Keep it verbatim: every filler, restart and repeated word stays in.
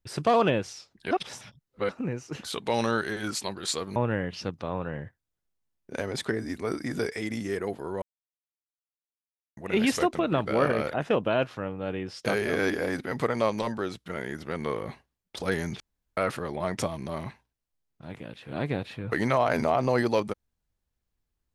Sabonis. Yep. But Sabonis. Saboner is number seven. Saboner. Saboner. Damn, it's crazy. He's an eighty-eight overall. He's still putting up work. I feel bad for him that he's stuck. Yeah, yeah, yeah. He's been putting up numbers. He's been uh, playing for a long time now. I got you. I got you. But you know, I know, I know you love the